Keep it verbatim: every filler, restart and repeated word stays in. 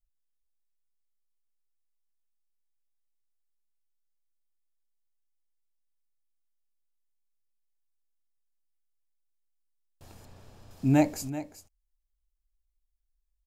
Next, next.